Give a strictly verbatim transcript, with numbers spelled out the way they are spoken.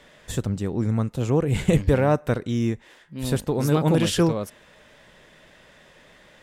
Что там делал? И монтажер, и оператор, и mm-hmm. все, что он, он решил... Ситуация.